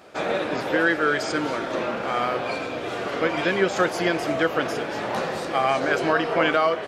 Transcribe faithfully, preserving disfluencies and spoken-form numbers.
It's very, very similar. Uh, but then you'll start seeing some differences. Um, as Marty pointed out,